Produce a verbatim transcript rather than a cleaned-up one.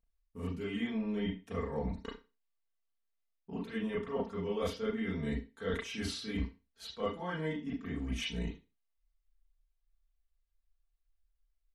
в длинный тромб. Утренняя пробка была стабильной, как часы, спокойной и привычной.